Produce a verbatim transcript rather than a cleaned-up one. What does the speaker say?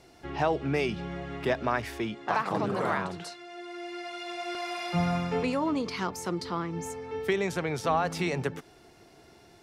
Help me get my feet back, back on, on the, the ground. ground. We all need help sometimes. Feelings of anxiety and depression